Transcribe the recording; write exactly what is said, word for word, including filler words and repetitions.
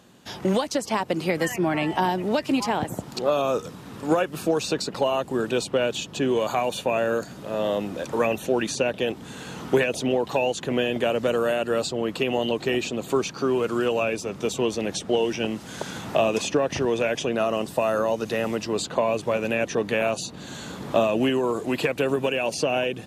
What just happened here this morning? Uh, what can you tell us? Uh, right before six o'clock, we were dispatched to a house fire um, around forty-second. We had some more calls come in, got a better address, and when we came on location, the first crew had realized that this was an explosion. Uh, the structure was actually not on fire. All the damage was caused by the natural gas. Uh, we were we kept everybody outside.